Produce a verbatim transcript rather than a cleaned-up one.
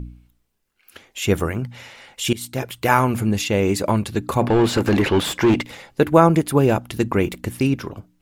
Shivering, she stepped down from the chaise onto the cobbles of the little street that wound its way up to the great cathedral,